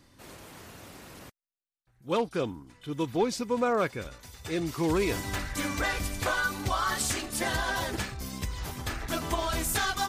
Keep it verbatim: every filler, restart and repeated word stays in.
Welcome to the Voice of America in Korean. Direct from Washington, the Voice of